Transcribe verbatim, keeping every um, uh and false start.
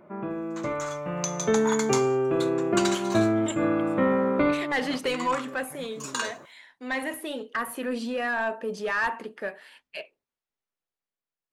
A gente tem um monte de paciente, né? Mas assim, a cirurgia pediátrica,